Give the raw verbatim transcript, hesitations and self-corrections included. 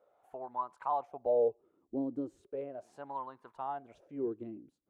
four months. College football, while it does span a similar length of time, there's fewer games.